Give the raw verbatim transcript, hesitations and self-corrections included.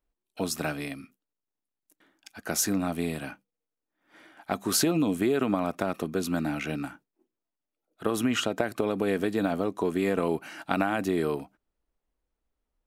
Ozdraviem. Aká silná viera. Akú silnú vieru mala táto bezmenná žena. Rozmýšľa takto, lebo je vedená veľkou vierou a nádejou.